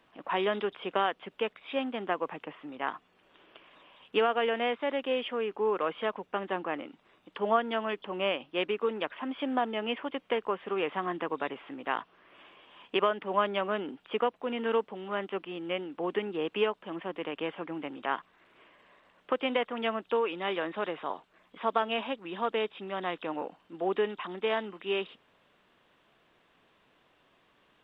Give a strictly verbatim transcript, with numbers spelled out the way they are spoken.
관련 조치가 즉각 시행된다고 밝혔습니다. 이와 관련해 세르게이 쇼이구 러시아 국방장관은 동원령을 통해 예비군 약 삼십만 명이 소집될 것으로 예상한다고 말했습니다. 이번 동원령은 직업군인으로 복무한 적이 있는 모든 예비역 병사들에게 적용됩니다. 푸틴 대통령은 또 이날 연설에서 서방의 핵 위협에 직면할 경우 모든 방대한 무기의